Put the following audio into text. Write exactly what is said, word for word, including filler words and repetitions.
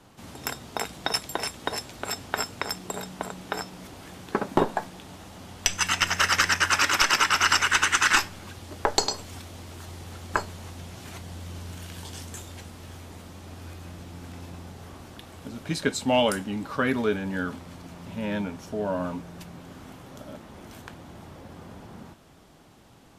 As the piece gets smaller, you can cradle it in your hand and forearm.